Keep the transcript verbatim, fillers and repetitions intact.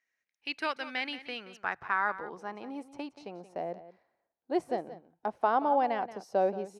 He taught them many things by parables, and in his teaching said, "Listen, a farmer went out to sow his